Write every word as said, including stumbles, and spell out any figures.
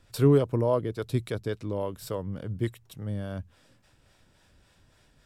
tror jag på laget. Jag tycker att det är ett lag som är byggt med